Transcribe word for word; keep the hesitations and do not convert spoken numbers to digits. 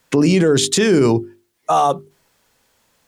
leaders too. Uh,